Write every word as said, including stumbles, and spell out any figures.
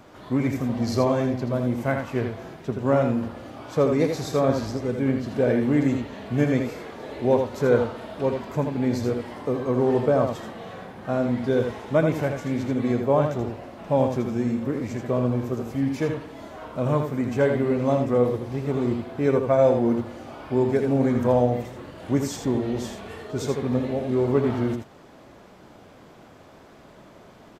really from design to manufacture to brand. So the exercises that they're doing today really mimic what, uh, what companies are, are, are all about. And uh, manufacturing is going to be a vital part of the British economy for the future. And hopefully Jaguar and Land Rover, particularly here at Halewood, will get more involved with schools to supplement what we already do.